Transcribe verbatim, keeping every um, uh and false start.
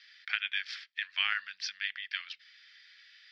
competitive environments and maybe those